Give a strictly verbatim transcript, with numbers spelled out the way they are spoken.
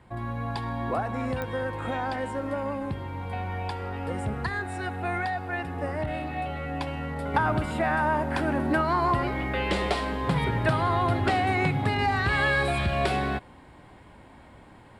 Why the other cries alone? There's an answer for everything. I wish I could have known. So don't